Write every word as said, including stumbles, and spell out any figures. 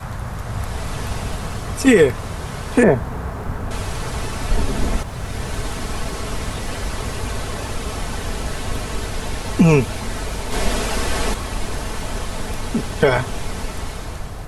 Sì, sì. Mh. Cioè